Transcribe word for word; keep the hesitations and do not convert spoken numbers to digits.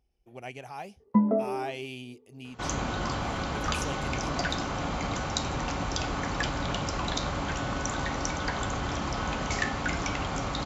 when I get high, I need to. It's like